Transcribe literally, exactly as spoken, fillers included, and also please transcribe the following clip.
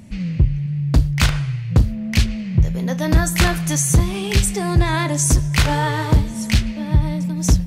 There'll be nothing else left to say, still not a surprise.